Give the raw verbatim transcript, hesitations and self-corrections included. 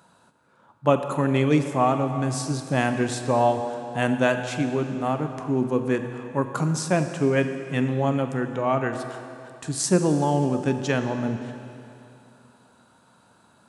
But Cornélie thought of Missus van der Staal, and that she would not approve of it or consent to it in one of her daughters, to sit alone with a gentleman.